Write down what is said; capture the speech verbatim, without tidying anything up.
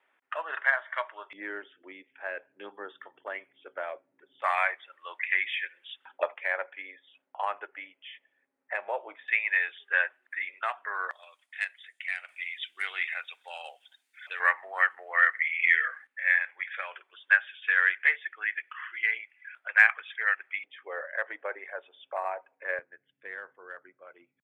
Over the past couple of years, we've had numerous complaints about the size and locations of canopies on the beach. And what we've seen is that the number of tents and canopies really has evolved. There are more and more every year. And we felt it was necessary basically to create an atmosphere on the beach where everybody has a spot and it's fair for everybody.